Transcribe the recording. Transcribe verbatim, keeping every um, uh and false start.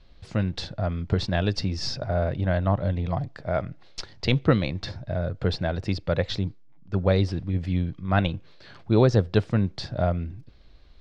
different um, personalities, uh, you know, and not only like um, temperament uh, personalities, but actually the ways that we view money. We always have different um,